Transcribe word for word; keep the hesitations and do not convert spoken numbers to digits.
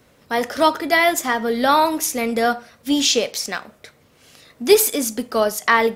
while crocodiles have a long, slender, V-shaped snout. This is because algae